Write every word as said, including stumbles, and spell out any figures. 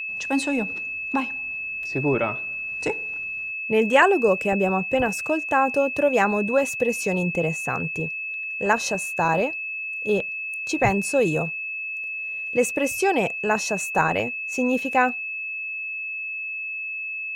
Ci penso io. Vai. Sicura? Sì. Nel dialogo che abbiamo appena ascoltato troviamo due espressioni interessanti. Lascia stare e ci penso io. L'espressione lascia stare significa